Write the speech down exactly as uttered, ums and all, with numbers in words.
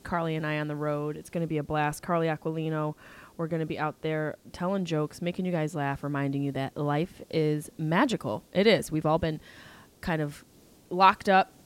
Carly and I on the road. It's going to be a blast. Carly Aquilino, we're going to be out there telling jokes, making you guys laugh, reminding you that life is magical. It is. We've all been kind of locked up